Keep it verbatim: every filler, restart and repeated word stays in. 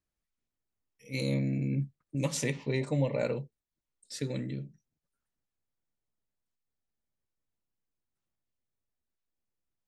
Em, no sé, fue como raro, según yo.